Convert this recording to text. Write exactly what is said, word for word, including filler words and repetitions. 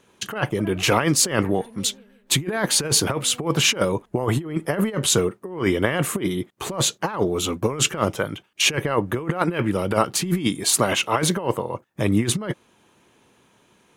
Kraken to giant sandworms. To get access and help support the show while hearing every episode early and ad-free, plus hours of bonus content, check out go.nebula.tv slash Isaac Arthur and use my